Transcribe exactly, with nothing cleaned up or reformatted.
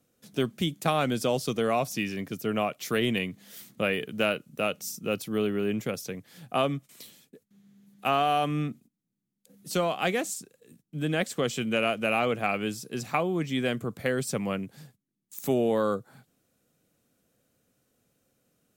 their peak time is also their off season because they're not training. Like that, that's that's really really interesting. Um, um, so I guess the next question that I, that I would have is is how would you then prepare someone for